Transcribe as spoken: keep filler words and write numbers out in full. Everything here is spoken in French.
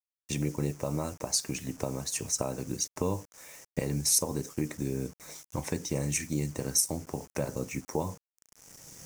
Je me connais pas mal parce que je lis pas mal sur ça avec le sport. Et elle me sort des trucs de... En fait, il y a un jus qui est intéressant pour perdre du poids.